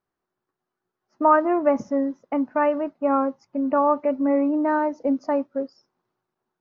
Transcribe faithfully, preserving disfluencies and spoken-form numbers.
Smaller vessels and private yachts can dock at marinas in Cyprus.